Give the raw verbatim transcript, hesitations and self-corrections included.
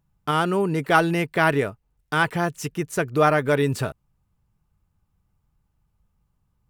आनो निकाल्ने कार्य आँखा चिकित्सकद्वारा गरिन्छ।